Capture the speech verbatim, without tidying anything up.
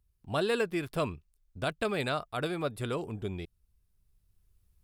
మల్లెల తీర్థం దట్టమైన అడవి మధ్యలో ఉంటుంది.